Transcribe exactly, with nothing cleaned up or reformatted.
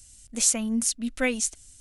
The saints be praised.